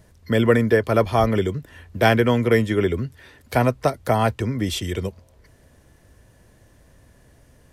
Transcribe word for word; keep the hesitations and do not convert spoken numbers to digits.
മെൽബണിന്റെ പല ഭാഗങ്ങളിലും ഡാൻഡനോങ് റേഞ്ചുകളിലും കനത്ത കാറ്റും വീശിയിരുന്നു.